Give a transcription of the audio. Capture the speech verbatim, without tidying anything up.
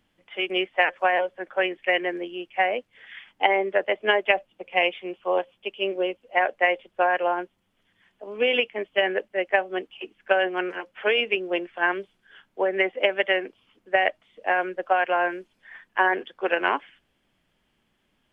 to New South Wales and Queensland and the U K, and uh, there's no justification for sticking with outdated guidelines. I'm really concerned that the government keeps going on approving wind farms when there's evidence that um, the guidelines aren't good enough.